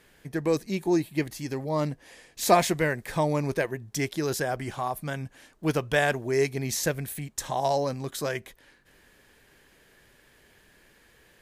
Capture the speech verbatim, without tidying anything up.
They're both equal. You could give it to either one. Sacha Baron Cohen with that ridiculous Abby Hoffman with a bad wig, and he's seven feet tall and looks like